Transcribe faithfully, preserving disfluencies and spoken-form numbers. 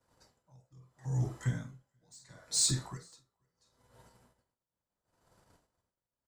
of the Pearl Pen was kept secret.